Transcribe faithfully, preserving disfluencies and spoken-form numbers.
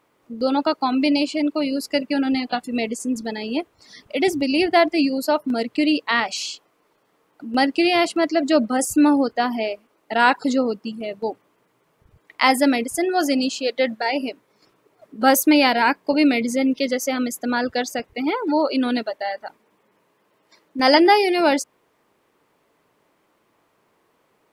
दोनों का कॉम्बिनेशन को यूज़ करके उन्होंने काफ़ी मेडिसिन बनाई है। It is believe that the use of mercury ash, mercury ऐश मतलब जो भस्म होता है, राख जो होती है वो, as a medicine was initiated by him. भस्म या राख को भी मेडिसिन के जैसे हम इस्तेमाल कर सकते हैं, वो इन्होंने बताया था। नालंदा यूनिवर्सिटी